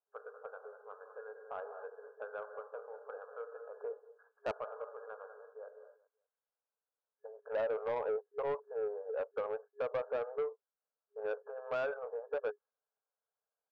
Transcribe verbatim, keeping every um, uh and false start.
porque nos pasa mismamente en el país, te has dado cuenta como por ejemplo que gente está pasando por una emergencia. Claro, no, esto que actualmente está pasando, si no estoy mal, no sé,